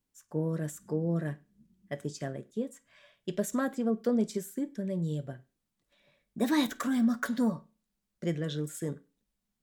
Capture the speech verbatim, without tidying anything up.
«Скоро, скоро», — отвечал отец и посматривал то на часы, то на небо. «Давай откроем окно», — предложил сын.